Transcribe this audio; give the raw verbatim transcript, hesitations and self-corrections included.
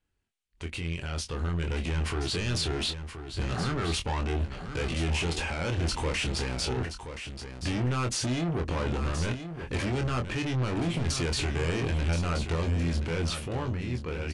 The king asked the hermit again for his answers, and the hermit responded that he had just had his questions answered. "Do you not see," replied the hermit, "if you had not pitied my weakness yesterday, and had not dug these beds for me, but had